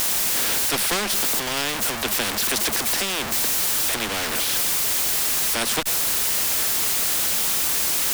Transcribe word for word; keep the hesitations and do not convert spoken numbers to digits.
The first line of defense is to contain any virus. That's what